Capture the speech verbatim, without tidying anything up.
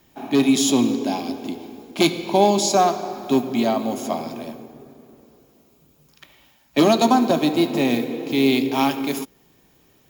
per i soldati. Che cosa dobbiamo fare? È una domanda, vedete, che ha a che fare